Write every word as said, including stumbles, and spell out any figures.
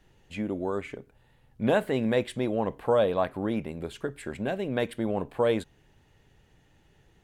you to worship. Nothing makes me want to pray like reading the Scriptures. Nothing makes me want to praise